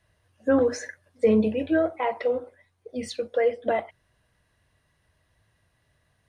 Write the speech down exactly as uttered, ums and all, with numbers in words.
Thus, the individual atom is replaced by